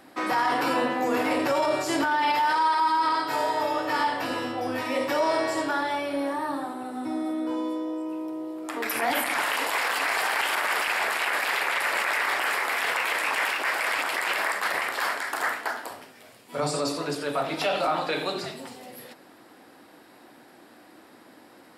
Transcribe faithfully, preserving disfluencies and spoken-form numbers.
Vreau să vă spun despre Patricia că anul trecut